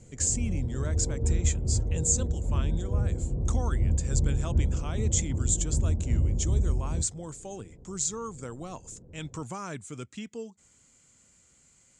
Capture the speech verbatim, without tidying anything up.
exceeding your expectations, and simplifying your life. Corient has been helping high achievers just like you enjoy their lives more fully, preserve their wealth, and provide for the people